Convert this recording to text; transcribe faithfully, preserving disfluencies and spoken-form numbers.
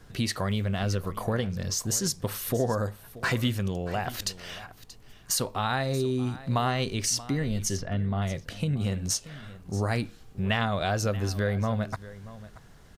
Peace Corps, and even as of recording this, this is before I've even left. So I, my experiences and my opinions right now, as of this very moment,